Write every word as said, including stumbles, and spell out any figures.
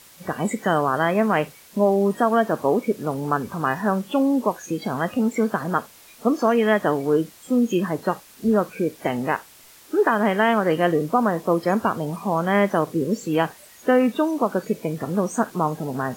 解釋就係話咧，因為澳洲咧就補貼農民同埋向中國市場咧傾銷債務，咁所以咧就會先至係作呢個決定㗎。咁但係咧，我哋嘅聯邦貿易部長白明翰咧就表示啊，對中國嘅決定感到失望同埋